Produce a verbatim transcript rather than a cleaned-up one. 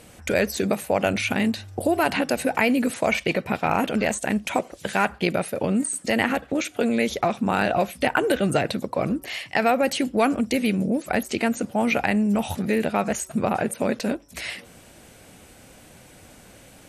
aktuell zu überfordern scheint. Robert hat dafür einige Vorschläge parat und er ist ein Top-Ratgeber für uns, denn er hat ursprünglich auch mal auf der anderen Seite begonnen. Er war bei Tube One und Divimove, als die ganze Branche ein noch wilderer Westen war als heute.